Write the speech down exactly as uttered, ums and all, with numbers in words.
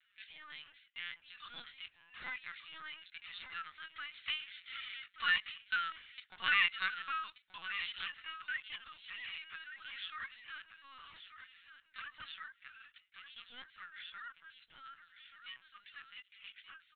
feelings, and you almost hurt your feelings because you're out of my face. But um, why I talk about why I talk about I cannot say, but when I start feeling close or not the shortcut, but he gets our sharper spot, and sometimes it takes us